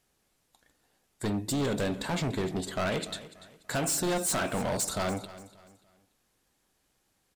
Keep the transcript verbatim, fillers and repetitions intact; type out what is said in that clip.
Wenn dir dein Taschengeld nicht reicht, kannst du ja Zeitung austragen.